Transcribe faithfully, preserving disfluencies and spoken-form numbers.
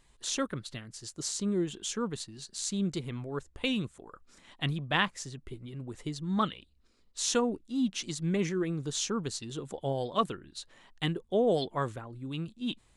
circumstances, the singer's services seem to him worth paying for, and he backs his opinion with his money. So each is measuring the services of all others, and all are valuing each.